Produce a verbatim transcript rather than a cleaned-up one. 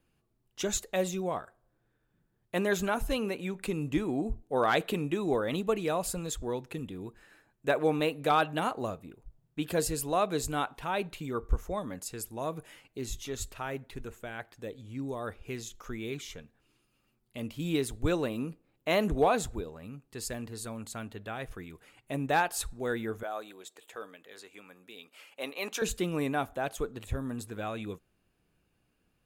just as you are. And there's nothing that you can do, or I can do, or anybody else in this world can do that will make God not love you, because his love is not tied to your performance. His love is just tied to the fact that you are his creation. And he is willing and was willing to send his own son to die for you. And that's where your value is determined as a human being. And interestingly enough, that's what determines the value of